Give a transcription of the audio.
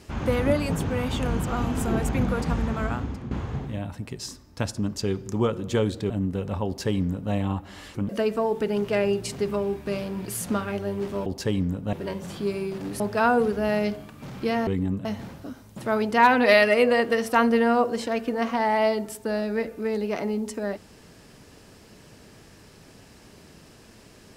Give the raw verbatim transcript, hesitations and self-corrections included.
They're really inspirational as well, so it's been good having them around. Yeah, I think it's testament to the work that Joe's doing and the, the whole team that they are. They've all been engaged, they've all been smiling, they've all whole team that they've been enthused. They'll go, they're, yeah, they're throwing down really, they're, they're standing up, they're shaking their heads, they're re really getting into it.